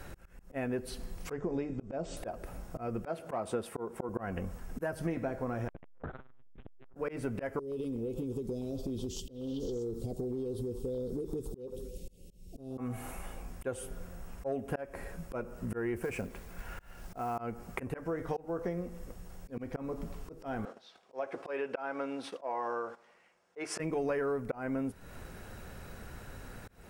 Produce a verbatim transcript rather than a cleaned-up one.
And it's frequently the best step, uh, the best process for, for grinding. That's me back when I had ways of decorating, working with the glass. These are stone or copper wheels with, uh, with, with grit. Um, just old tech, but very efficient. Uh, contemporary cold working, and we come with, with diamonds. Electroplated diamonds are a single layer of diamonds.